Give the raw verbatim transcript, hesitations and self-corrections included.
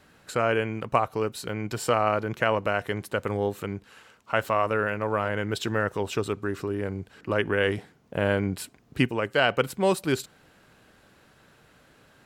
Side and Apocalypse and Desaad and Calabac and Steppenwolf and Highfather and Orion and Mister Miracle shows up briefly and Light Ray and people like that. But it's mostly